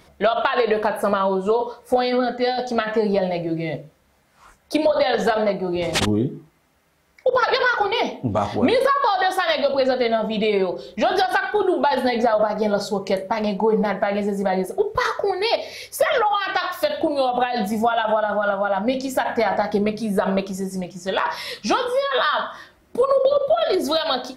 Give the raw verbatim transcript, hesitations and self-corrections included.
Leur parler de quatre cents Maozo, font inventaire qui matériel nèg yo gen. Qui modèle zam nèg yo gen. Oui. Ou pas, yo pas connaît. Mais ça part de ça nèg yo présenter dans vidéo. Je dis ça pour nous base nèg ça ou pas gen lance-roquette, pas gen grenade, pas gen ceci, pas gen ça. Ou pas connaît. C'est leur attaque fait comme yo pral dit voilà voilà voilà voilà, mais qui ça t'est attaqué, mais qui zam, mais qui ceci, mais qui cela. Je dis là pour nous bon police vraiment qui